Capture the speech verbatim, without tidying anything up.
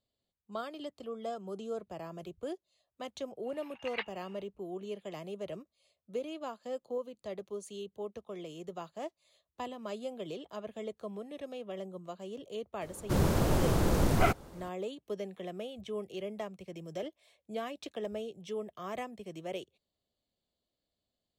மாநிலத்திலுள்ள முதியோர் பராமரிப்பு மற்றும் ஊனமுற்றோர் பராமரிப்பு ஊழியர்கள் அனைவரும் விரைவாக கோவிட் தடுப்பூசியை போட்டுக்கொள்ள ஏதுவாக பல மையங்களில் அவர்களுக்கு முன்னுரிமை வழங்கும் வகையில் ஏற்பாடு செய்யப்பட்டுள்ளது. நாளை புதன்கிழமை ஜூன் இரண்டாம் திகதி முதல் ஞாயிற்றுக்கிழமை ஜூன் ஆறாம் திகதி வரை